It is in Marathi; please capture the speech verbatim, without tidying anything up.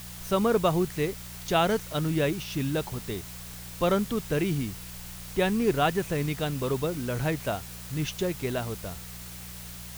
समरबाहूचे चारच अनुयायी शिल्लक होते, परंतु तरीही त्यांनी राजसैनिकांबरोबर लढायचा निश्चय केला होता.